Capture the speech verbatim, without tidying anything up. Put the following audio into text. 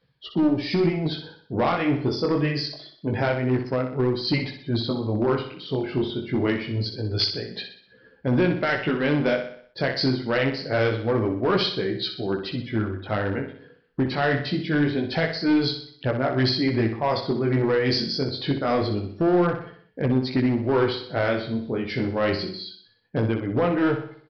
school shootings, rotting facilities, and having a front row seat to some of the worst social situations in the state. And then factor in that Texas ranks as one of the worst states for teacher retirement. Retired teachers in Texas have not received a cost of living raise since two thousand four, and it's getting worse as inflation rises. And then we wonder,